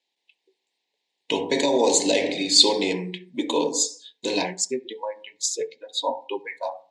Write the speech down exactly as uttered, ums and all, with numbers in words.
Topeka was likely so named because the landscape reminded settlers of Topeka.